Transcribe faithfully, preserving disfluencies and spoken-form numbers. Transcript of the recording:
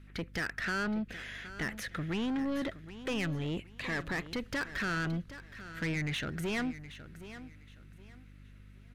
chiropractic dot com. That's greenwood family chiropractic dot com for your initial exam.